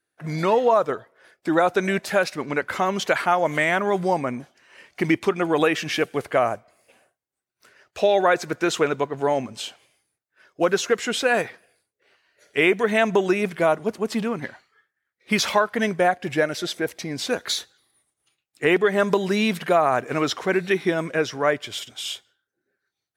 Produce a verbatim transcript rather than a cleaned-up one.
No other throughout the New Testament when it comes to how a man or a woman can be put in a relationship with God. Paul writes of it this way in the book of Romans. What does Scripture say? Abraham believed God. What, what's he doing here? He's hearkening back to Genesis fifteen six. Abraham believed God, and it was credited to him as righteousness.